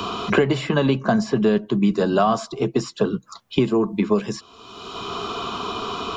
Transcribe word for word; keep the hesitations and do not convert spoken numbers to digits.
traditionally considered to be the last epistle he wrote before his